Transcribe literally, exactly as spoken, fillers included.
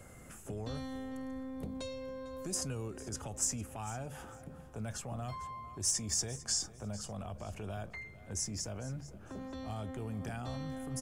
four. This note is called C five. The next one up is C six. The next one up after that is C seven. Uh, going down from